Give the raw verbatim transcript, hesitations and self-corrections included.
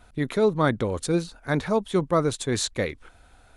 You killed my daughters and helped your brothers to escape.